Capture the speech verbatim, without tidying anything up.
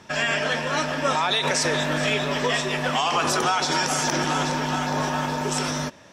عليك يا سيدي. اه ما تسمعش لسه.